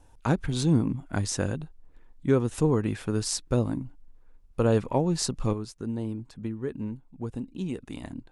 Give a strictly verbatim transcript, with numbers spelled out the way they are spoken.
"I presume," I said, "you have authority for this spelling, but I have always supposed the name to be written with an E at the end."